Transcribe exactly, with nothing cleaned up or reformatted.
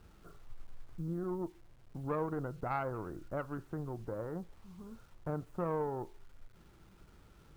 you wrote in a diary every single day. Mm-hmm. And so